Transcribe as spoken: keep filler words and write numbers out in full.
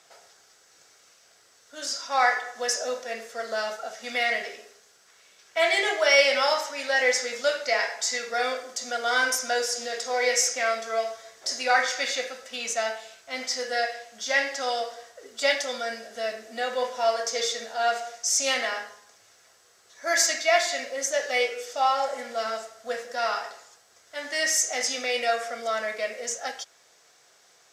whose heart was open for love of humanity. And in a way, in all three letters we've looked at, to, Rome, to Milan's most notorious scoundrel, to the Archbishop of Pisa, and to the gentle gentleman, the noble politician of Siena, her suggestion is that they fall in love with God. And this, as you may know from Lonergan, is a